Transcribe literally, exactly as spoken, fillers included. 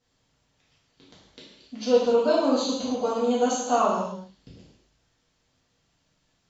джой поругай мою супругу она меня достала